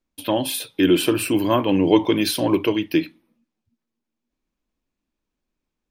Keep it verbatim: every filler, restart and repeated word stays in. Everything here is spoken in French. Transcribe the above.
Constance est le seul souverain dont nous reconnaissons l'autorité.